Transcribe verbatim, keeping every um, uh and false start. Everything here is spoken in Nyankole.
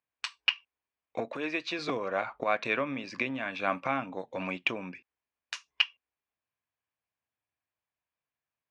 Okwezi ekizoora kwateera omu maizi g'enyanja mpango omu itumbi.